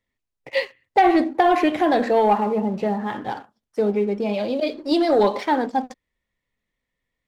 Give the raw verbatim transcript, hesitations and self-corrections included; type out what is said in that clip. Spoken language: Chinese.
但是当时看的时候我还是很震撼的，就这个电影，因为因为我看了它